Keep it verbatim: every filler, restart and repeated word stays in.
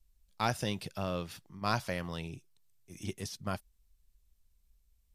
I think of my family. It's my